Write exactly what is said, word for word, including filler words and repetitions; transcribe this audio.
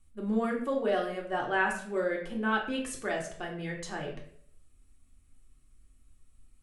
The mournful wailing of that last word cannot be expressed by mere type.